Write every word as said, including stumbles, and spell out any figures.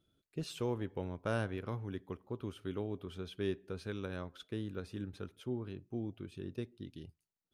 Kes soovib oma päevi rahulikult kodus või looduses veeta, selle jaoks Keilas ilmselt suuri puudusi ei tekigi.